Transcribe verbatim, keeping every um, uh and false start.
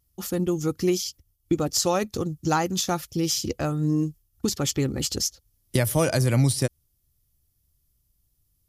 auch wenn du wirklich überzeugt und leidenschaftlich ähm, Fußball spielen möchtest. Ja, voll. Also da musst du ja